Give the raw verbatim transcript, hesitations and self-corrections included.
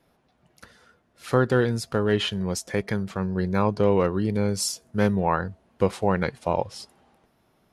Further inspiration was taken from Reinaldo Arenas' memoir "Before Night Falls".